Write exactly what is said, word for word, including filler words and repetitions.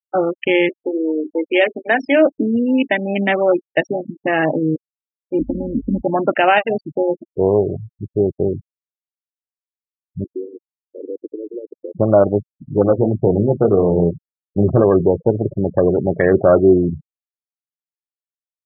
que es pues, ir al gimnasio y también hago equitación, o sea, eh, eh, también me monto caballos y todo eso. Oh, okay, okay. Bueno, la verdad, yo no sé mucho de niño, pero nunca lo volví a hacer porque me cayó, me cayó el caballo y